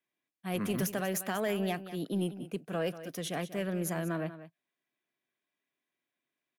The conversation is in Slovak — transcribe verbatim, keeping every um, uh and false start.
Aj tí mm-hmm. dostávajú stále nejaký iný typ projektu, takže aj to je veľmi zaujímavé.